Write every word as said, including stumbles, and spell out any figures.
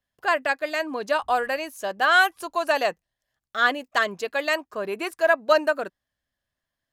फ्लिपकार्टाकडल्यान म्हज्या ऑर्डरींत सदांच चुको जाल्यात आनी तांचेकडल्यान खरेदीच करप बंद करतलों.